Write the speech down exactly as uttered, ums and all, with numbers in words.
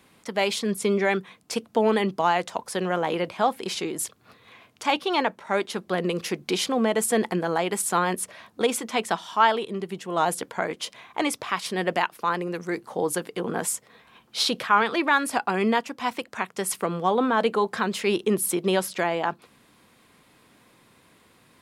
activation syndrome, tick-borne and biotoxin-related health issues. Taking an approach of blending traditional medicine and the latest science, Lisa takes a highly individualised approach and is passionate about finding the root cause of illness. She currently runs her own naturopathic practice from Wallumattagal country in Sydney, Australia.